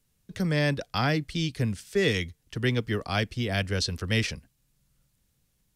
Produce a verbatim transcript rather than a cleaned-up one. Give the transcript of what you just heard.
Command ipconfig to bring up your I P address information.